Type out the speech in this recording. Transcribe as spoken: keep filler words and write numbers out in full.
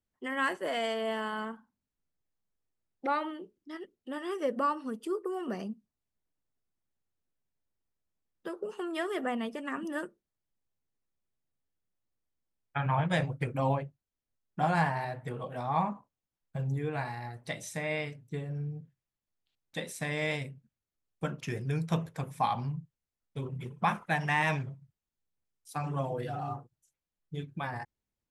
Nó nói về ờ, bom, nó, nó nói về bom hồi trước đúng không bạn? Tôi cũng không nhớ về bài này cho lắm nữa. Nó nói về một tiểu đội, đó là tiểu đội đó hình như là chạy xe trên chạy xe vận chuyển lương thực thực phẩm từ miền Bắc ra Nam, xong rồi ờ, nhưng mà